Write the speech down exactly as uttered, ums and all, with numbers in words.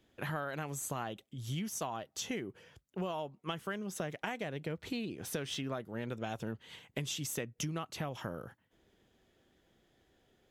at her and I was like, you saw it too. Well, my friend was like, I gotta go pee. So she like ran to the bathroom and she said, do not tell her